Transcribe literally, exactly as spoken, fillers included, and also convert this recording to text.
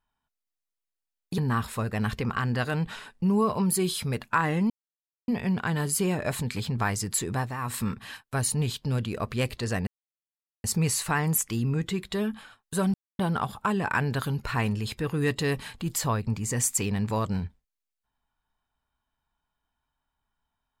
Ein Nachfolger nach dem anderen, nur um sich mit allen in einer sehr öffentlichen Weise zu überwerfen, was nicht nur die Objekte seines Missfallens demütigte, sondern auch alle anderen peinlich berührte, die Zeugen dieser Szenen wurden.